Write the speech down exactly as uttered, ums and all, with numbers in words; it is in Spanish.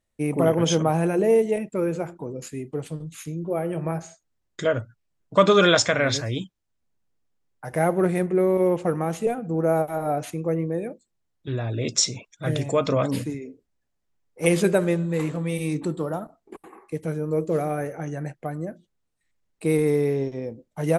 Y para Con conocer razón. más de las leyes, todas esas cosas, sí, pero son cinco años más, Claro. ¿Cuánto duran las carreras ¿entendés? ahí? Acá, por ejemplo, farmacia dura cinco años y medio. La leche. Aquí Eh, cuatro años. sí, eso también me dijo mi tutora, que está haciendo doctorado a- allá en España, que allá